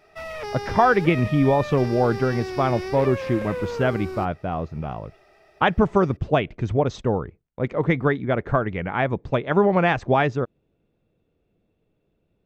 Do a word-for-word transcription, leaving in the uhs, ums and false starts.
A cardigan he also wore during his final photo shoot went for seventy-five thousand dollars. I'd prefer the plate, because what a story. Like, okay, great, you got a cardigan. I have a plate. Everyone would ask, why is there...